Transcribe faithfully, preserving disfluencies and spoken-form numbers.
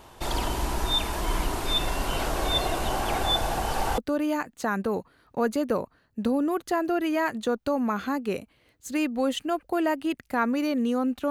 ᱡᱚᱛᱚ ᱨᱮᱭᱟᱜ ᱪᱟᱸᱫᱳ ᱚᱡᱮ ᱫᱚ ᱫᱷᱚᱱᱩᱨ ᱪᱟᱸᱫᱳ ᱨᱮᱭᱟᱜ ᱡᱚᱛᱚ ᱢᱟᱦᱟ ᱜᱮ ᱥᱨᱤ ᱵᱳᱭᱥᱱᱚᱵᱽ ᱠᱚ ᱞᱟᱹᱜᱤᱫ ᱠᱟᱹᱢᱤ ᱨᱮ ᱱᱤᱭᱚᱱᱛᱨᱚᱱ